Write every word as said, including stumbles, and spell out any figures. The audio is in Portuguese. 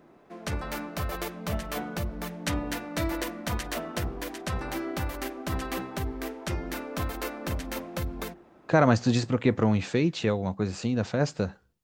Cara, mas tu disse pra quê? Pra um enfeite? Alguma coisa assim da festa?